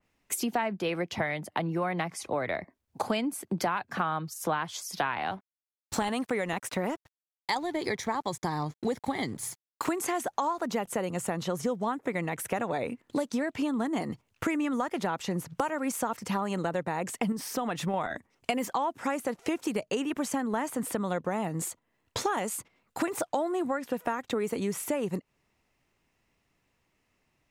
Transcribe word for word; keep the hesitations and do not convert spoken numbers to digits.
sixty-five day returns on your next order. Quince.com slash style. Planning for your next trip? Elevate your travel style with Quince. Quince has all the jet-setting essentials you'll want for your next getaway, like European linen, premium luggage options, buttery soft Italian leather bags, and so much more. And is all priced at fifty to eighty percent less than similar brands. Plus, Quince only works with factories that use safe and